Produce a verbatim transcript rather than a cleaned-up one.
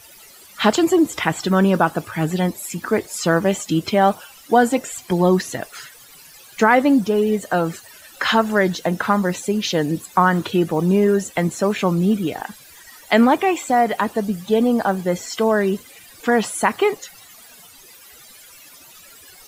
Hutchinson's testimony about the president's Secret Service detail was explosive. Driving days of coverage and conversations on cable news and social media. And like I said at the beginning of this story, for a second,